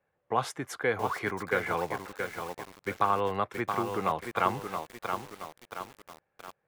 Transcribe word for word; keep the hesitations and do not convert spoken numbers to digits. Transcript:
Plastického chirurga žalovat. Vypálil na Twitteru Donald Trump.